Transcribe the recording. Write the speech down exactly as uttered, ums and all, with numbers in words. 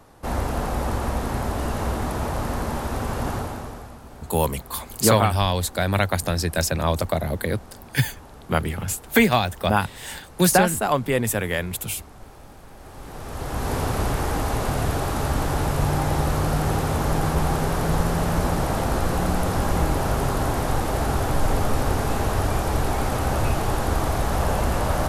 Koomikko. Se Johan. on hauska ja mä rakastan sitä sen autokaraoke-juttu. Mä vihaan sitä. Vihaatko? Mä. Tässä on, on pieni Sergei-ennustus.